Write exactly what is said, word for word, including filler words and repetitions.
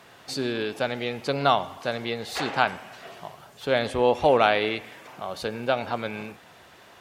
是在那边争闹，在那边试探。虽然说后来啊，神让他们